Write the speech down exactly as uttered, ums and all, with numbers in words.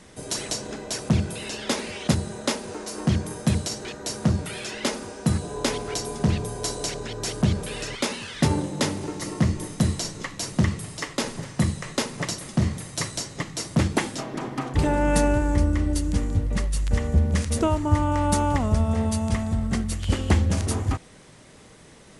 Tomasz